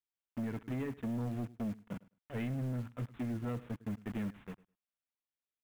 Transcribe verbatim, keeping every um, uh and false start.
мероприятие нового пункта, а именно активизация конференции.